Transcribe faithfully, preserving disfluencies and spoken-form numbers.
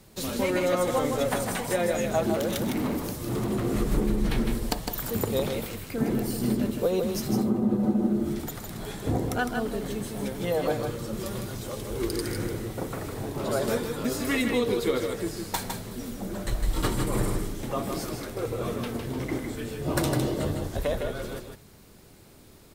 Maybe just one more. Yeah, yeah, yeah. Okay. Wait. Unloaded. Yeah, wait, wait. This is really important to us. Okay.